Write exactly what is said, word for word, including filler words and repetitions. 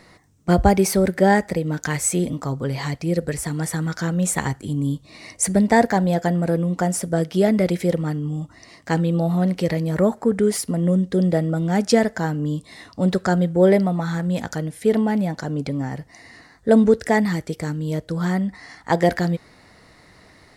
Bapa di surga, terima kasih Engkau boleh hadir bersama-sama kami saat ini. Sebentar kami akan merenungkan sebagian dari firman-Mu. Kami mohon kiranya Roh Kudus menuntun dan mengajar kami untuk kami boleh memahami akan firman yang kami dengar. Lembutkan hati kami ya Tuhan, agar kami